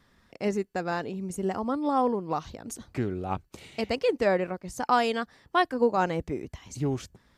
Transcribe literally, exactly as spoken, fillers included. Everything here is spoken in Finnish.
esittämään ihmisille oman laulun lahjansa. Kyllä. Etenkin Dirty Rockissa aina, vaikka kukaan ei pyytäisi. Just.